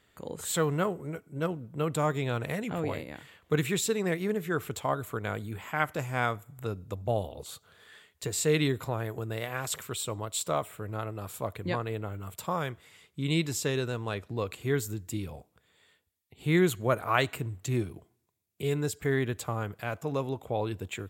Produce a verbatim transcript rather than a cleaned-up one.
So no, no, no, no dogging on any point. Oh, yeah, yeah. But if you're sitting there, even if you're a photographer now, you have to have the the balls to say to your client when they ask for so much stuff for not enough fucking yep. money and not enough time, you need to say to them like, look, here's the deal. Here's what I can do in this period of time at the level of quality that you're